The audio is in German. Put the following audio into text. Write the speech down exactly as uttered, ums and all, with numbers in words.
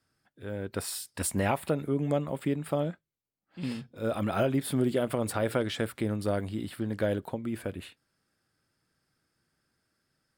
Äh, das, das nervt dann irgendwann auf jeden Fall. Mhm. Äh, am allerliebsten würde ich einfach ins Hi-Fi-Geschäft gehen und sagen, hier, ich will eine geile Kombi, fertig.